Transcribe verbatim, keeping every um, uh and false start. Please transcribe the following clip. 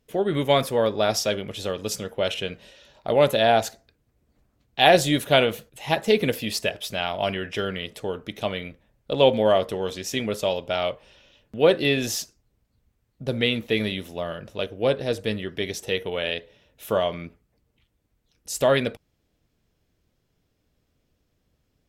Before we move on to our last segment, which is our listener question, I wanted to ask, as you've kind of ha- taken a few steps now on your journey toward becoming a little more outdoorsy, seeing what it's all about, what is the main thing that you've learned? Like, what has been your biggest takeaway from starting the